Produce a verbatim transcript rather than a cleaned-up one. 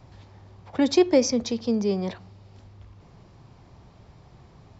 включи песню чикен диннер